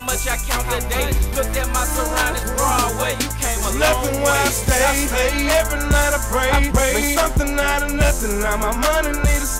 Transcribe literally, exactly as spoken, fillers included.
much I count the day. Looked at my surroundings, Broadway, you came a long way. Where I stay, every night I pray, I pray. Make something out of nothing, now my money need a